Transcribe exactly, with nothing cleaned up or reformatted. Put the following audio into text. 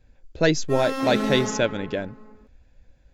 Place white by K seven again.